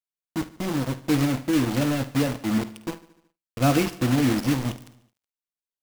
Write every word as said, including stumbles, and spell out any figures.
disciplines représentées aux Olympiades de Moscou varient selon les éditions.